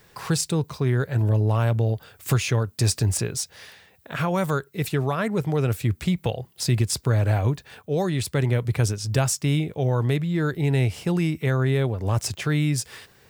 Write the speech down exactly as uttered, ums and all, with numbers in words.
crystal clear and reliable for short distances. However, if you ride with more than a few people, so you get spread out, or you're spreading out because it's dusty, or maybe you're in a hilly area with lots of trees,